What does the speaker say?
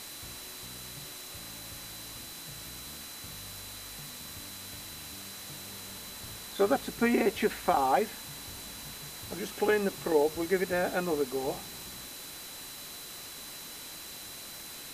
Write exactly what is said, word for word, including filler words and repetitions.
So that's a pH of five. I'm just pulling the probe, we'll give it a, another go.